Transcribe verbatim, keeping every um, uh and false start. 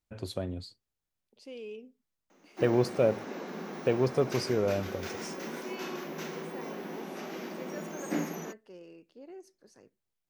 tus sueños. Sí, ¿Te gusta, te gusta tu ciudad entonces? sí, esa es. Si estás con la persona que quieres, pues ahí.